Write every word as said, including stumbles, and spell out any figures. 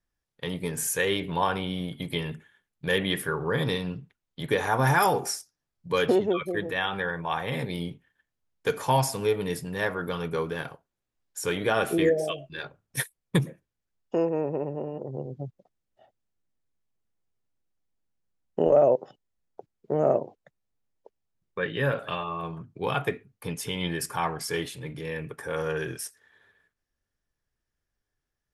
and you can save money. You can maybe if you're renting, you could have a house. But you know, if you're down there in Miami, the cost of living is never going to go down. So you got to figure Yeah. something out. Well, well. But yeah, um, we'll have to continue this conversation again because